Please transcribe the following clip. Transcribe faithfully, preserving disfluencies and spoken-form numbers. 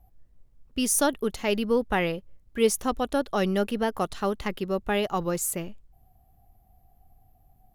পিছত উঠাই দিবও পাৰে পৃষ্ঠপটত অন্য কিবা কথাও থাকিব পাৰে অৱশ্যে